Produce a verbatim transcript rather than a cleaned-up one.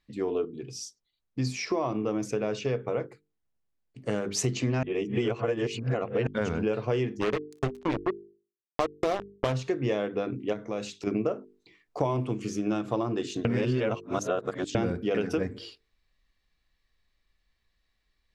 ediyor olabiliriz. Biz şu anda mesela şey yaparak e, seçimler evet. hayır diyerek hatta başka bir yerden yaklaştığında kuantum fiziğinden falan da işin yaratıp